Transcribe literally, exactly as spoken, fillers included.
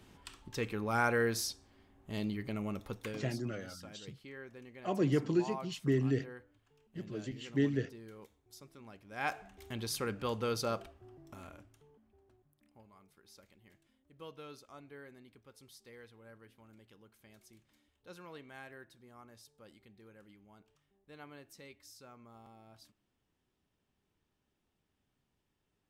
You take your ladders and you're going to want to put those kendin ayarlıyorsun. Right here. Then you're going to Ama yapılacak iş belli. Yapılacak iş belli. Do something like that and just sort of build those up. Uh, hold on for a second here. You build those under and then you can put some stairs or whatever if you want to make it look fancy. Doesn't really matter, to be honest, but you can do whatever you want. Then I'm going to take some... Uh, some